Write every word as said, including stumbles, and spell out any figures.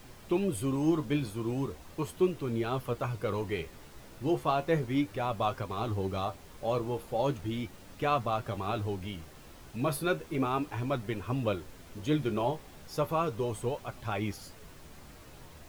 تم ضرور بالضرور قسطنطنیہ فتح کرو گے، وہ فاتح بھی کیا باکمال ہوگا اور وہ فوج بھی کیا باکمال ہوگی۔ مسند امام احمد بن حنبل جلد نو صفحہ دو سو اٹھائیس۔